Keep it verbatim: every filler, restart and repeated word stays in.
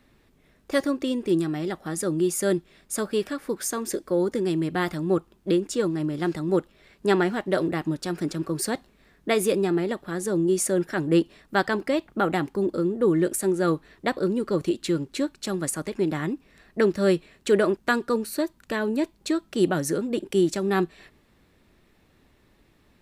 Theo thông tin từ nhà máy lọc hóa dầu Nghi Sơn, sau khi khắc phục xong sự cố từ ngày mười ba tháng một đến chiều ngày mười lăm tháng một, nhà máy hoạt động đạt một trăm phần trăm công suất. Đại diện nhà máy lọc hóa dầu Nghi Sơn khẳng định và cam kết bảo đảm cung ứng đủ lượng xăng dầu đáp ứng nhu cầu thị trường trước, trong và sau Tết Nguyên đán. Đồng thời, chủ động tăng công suất cao nhất trước kỳ bảo dưỡng định kỳ trong năm